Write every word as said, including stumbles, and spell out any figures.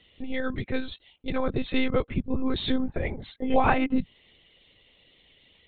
here because you know what they say about people who assume things. Why did